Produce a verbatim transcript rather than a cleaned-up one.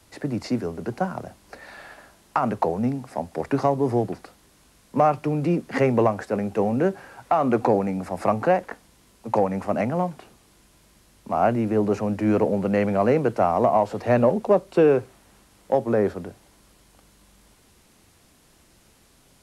expeditie wilde betalen. Aan de koning van Portugal bijvoorbeeld. Maar toen die geen belangstelling toonde, aan de koning van Frankrijk, de koning van Engeland. Maar die wilde zo'n dure onderneming alleen betalen als het hen ook wat uh, opleverde.